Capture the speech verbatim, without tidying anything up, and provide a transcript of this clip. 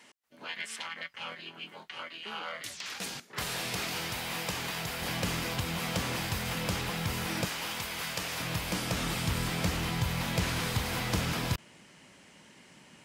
When it's time to party, we will party hard.